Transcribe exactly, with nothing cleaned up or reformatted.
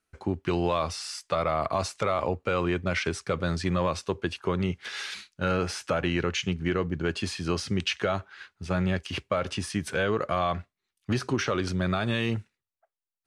kúpila stará Astra Opel jedna šesť benzínová stopäť koní, starý ročník výroby dvetisícosem za nejakých pár tisíc eur a vyskúšali sme na nej